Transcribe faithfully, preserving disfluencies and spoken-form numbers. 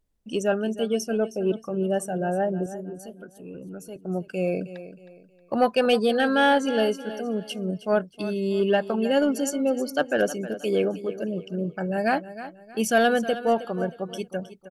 Usualmente yo suelo pedir comida salada en vez de dulce porque, no sé, como que como que me llena más y la disfruto mucho mejor. Y la comida dulce sí me gusta, pero siento que llega un punto en el que me empalaga y solamente puedo comer poquito.